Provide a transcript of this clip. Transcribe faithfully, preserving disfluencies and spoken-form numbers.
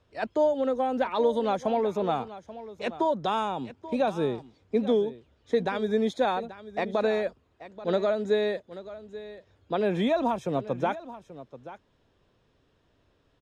এত মনে করেন যে আলোচনা সমালোচনা, এত দাম, ঠিক আছে, কিন্তু সেই দামি জিনিসটা একবারে মনে করেন যে মনে করেন যে মানে রিয়েল ভার্সন, অর্থাৎ যাক ভার্সন অর্থাৎ যাক